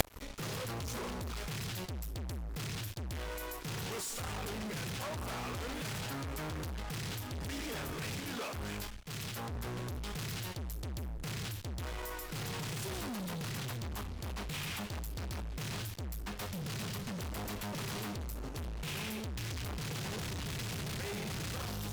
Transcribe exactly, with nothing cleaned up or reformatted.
We're styling and profiling, being lady luck.